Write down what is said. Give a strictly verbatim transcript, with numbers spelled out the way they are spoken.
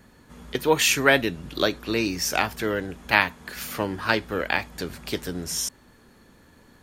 It was shredded like lace after an attack from hyperactive kittens.